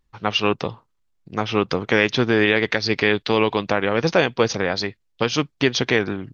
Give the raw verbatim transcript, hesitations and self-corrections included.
En absoluto. En absoluto. Que de hecho te diría que casi que todo lo contrario. A veces también puede salir así. Por eso pienso que el